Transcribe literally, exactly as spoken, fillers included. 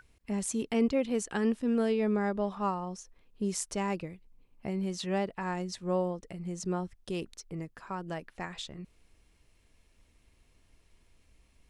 As he entered his unfamiliar marble halls, he staggered, and his red eyes rolled and his mouth gaped in a cod-like fashion.